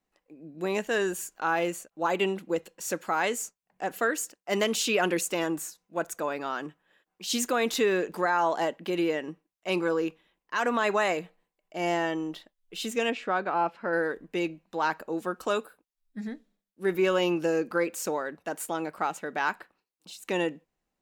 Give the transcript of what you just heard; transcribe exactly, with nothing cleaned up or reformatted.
Wingatha's eyes widened with surprise at first, and then she understands what's going on. She's going to growl at Gideon angrily, "Out of my way!" And she's going to shrug off her big black overcloak, mm-hmm. revealing the great sword that's slung across her back. She's going to